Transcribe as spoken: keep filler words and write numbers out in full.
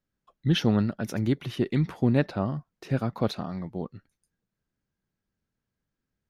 Mischungen als angebliche Impruneta Terracotta angeboten.